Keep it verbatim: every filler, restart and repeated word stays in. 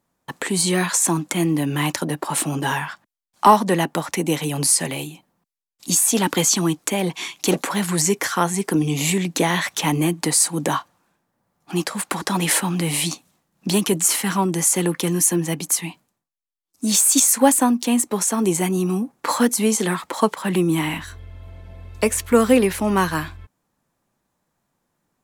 à plusieurs centaines de mètres de profondeur, hors de la portée des rayons du soleil. Ici, la pression est telle qu'elle pourrait vous écraser comme une vulgaire canette de soda. On y trouve pourtant des formes de vie, bien que différentes de celles auxquelles nous sommes habitués. Ici, soixante-quinze pour cent des animaux produisent leur propre lumière. Explorez les fonds marins.